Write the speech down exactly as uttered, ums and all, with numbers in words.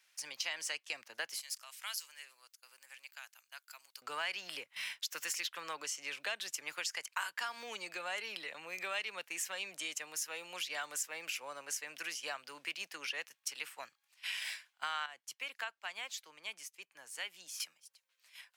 замечаем за кем-то, да, ты сегодня сказала фразу, вы, вот, вы наверняка там, да, кому-то говорили, что ты слишком много сидишь в гаджете, мне хочется сказать, а кому не говорили? Мы говорим это и своим детям, и своим мужьям, и своим женам, и своим друзьям, да убери ты уже этот телефон. А теперь как понять, что у меня действительно зависимость?